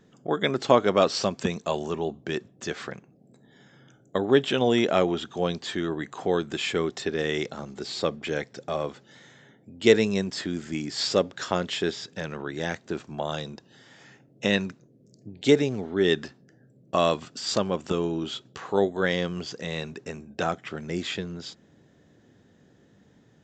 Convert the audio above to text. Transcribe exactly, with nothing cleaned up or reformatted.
we're going to talk about something a little bit different. Originally, I was going to record the show today on the subject of getting into the subconscious and reactive mind and getting rid of some of those programs and indoctrinations